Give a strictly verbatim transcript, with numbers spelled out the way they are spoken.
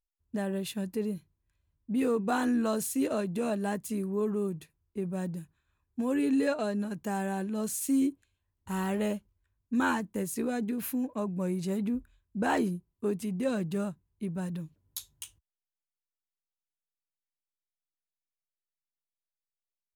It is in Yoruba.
Direction three. Bí o bá ń lọ sí Ọ̀jọ́ láti Ìwó Road, Ìbàdàn, mórí lé ọ̀nà tààrà lọ sí Ààrẹ. Máa tẹ̀síwájú fún ọgbọ̀n ìṣẹ́jú. Báyìí o ti dé Ọ̀jọ́, Ìbàdàn.